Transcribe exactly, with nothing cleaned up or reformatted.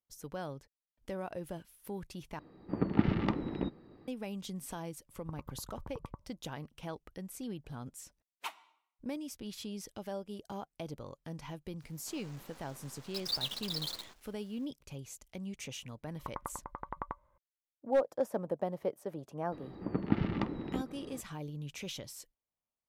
the world, there are over forty thousand. They range in size from microscopic to giant kelp and seaweed plants. Many species of algae are edible and have been consumed for thousands of years by humans for their unique taste and nutritional benefits. What are some of the benefits of eating algae? Algae is highly nutritious.